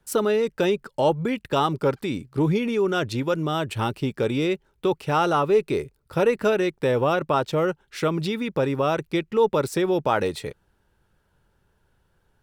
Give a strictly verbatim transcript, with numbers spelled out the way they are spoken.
સમયે કંઈક ઓફબીટ કામ કરતી, ગૃહિણીઓના જીવનમાં ઝાંખી કરીએ, તો ખ્યાલ આવે કે, ખરેખર એક તહેવાર પાછળ, શ્રમજીવી પરિવાર કેટલો પરસેવો પાડે છે.